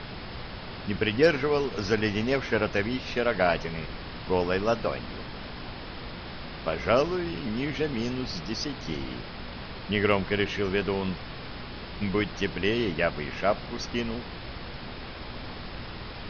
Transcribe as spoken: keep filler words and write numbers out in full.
не придерживал заледеневшее ротовище рогатины голой ладонью. «Пожалуй, ниже минус десяти», — негромко решил ведун. «Будь теплее, я бы и шапку скинул».